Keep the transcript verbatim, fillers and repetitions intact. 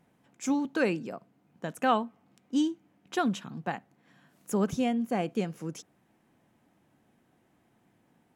猪队友 Let's go 一正常版昨天在电扶梯